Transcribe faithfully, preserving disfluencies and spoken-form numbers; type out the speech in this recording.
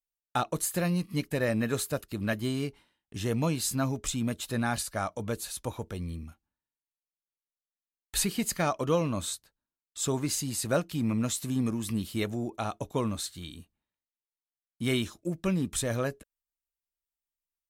a odstranit některé nedostatky v naději, že moji snahu přijme čtenářská obec s pochopením. Psychická odolnost souvisí s velkým množstvím různých jevů a okolností. Jejich úplný přehled